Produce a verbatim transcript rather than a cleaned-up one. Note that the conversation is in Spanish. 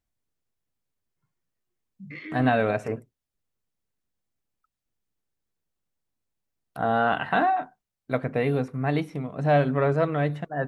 en algo así. Ah, ajá, lo que te digo es malísimo. O sea, el profesor no ha hecho nada